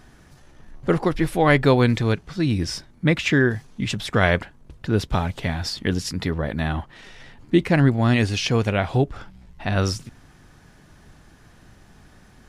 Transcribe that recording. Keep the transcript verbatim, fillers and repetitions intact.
But of course, before I go into it, please make sure you subscribe to this podcast you're listening to right now. Be Kind and Rewind is a show that I hope has